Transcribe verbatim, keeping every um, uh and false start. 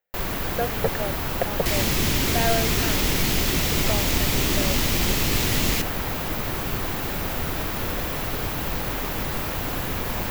Thus because, after Pharaoh's house, God sent his word.